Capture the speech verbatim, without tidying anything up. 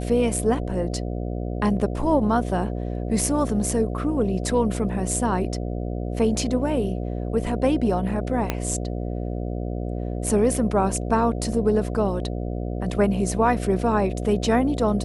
fierce leopard. And the poor mother, who saw them so cruelly torn from her sight, fainted away with her baby on her breast. Sir Isumbras bowed to the will of God, and when his wife revived, they journeyed on